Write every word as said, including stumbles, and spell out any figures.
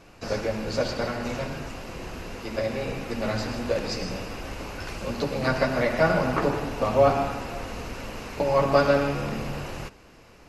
Sebagian besar sekarang ini kan kita ini generasi muda di sini. Untuk mengingatkan mereka untuk bahwa pengorbanan